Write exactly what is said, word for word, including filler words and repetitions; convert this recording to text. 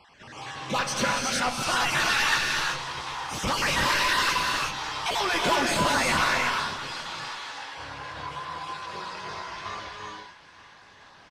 Watch time of fire! Fire! Holy Ghost fire!